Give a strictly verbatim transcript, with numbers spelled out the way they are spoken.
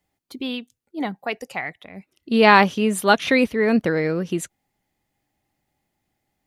to be, you know, quite the character. Yeah, he's luxury through and through. He's